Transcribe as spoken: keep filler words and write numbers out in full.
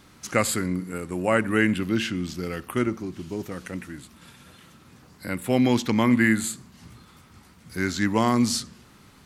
discussing uh, the wide range of issues that are critical to both our countries. And foremost among these is Iran's